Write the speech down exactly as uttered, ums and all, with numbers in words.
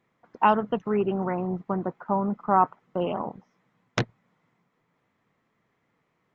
out of the breeding range when the cone crop fails.